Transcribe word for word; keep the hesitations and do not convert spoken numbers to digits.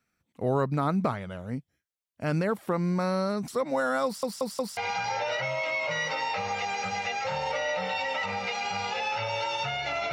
or of non-binary, and they're from uh, somewhere else.